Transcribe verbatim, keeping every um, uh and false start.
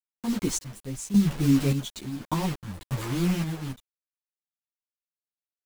From a distance they seemed to be engaged in an argument of real religion.